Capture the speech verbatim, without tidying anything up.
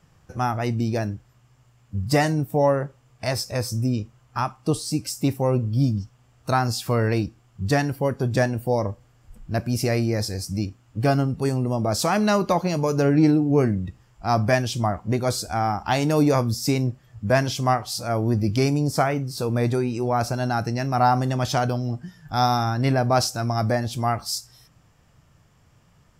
Mga kaibigan, Gen four S S D up to sixty-four gig transfer rate. Gen four to Gen four na P C I E S S D. Ganun po yung lumabas. So I'm now talking about the real world uh, benchmark because uh, I know you have seen benchmarks uh, with the gaming side. So medyo iiwasan na natin yan. Marami na masyadong uh, nilabas na mga benchmarks.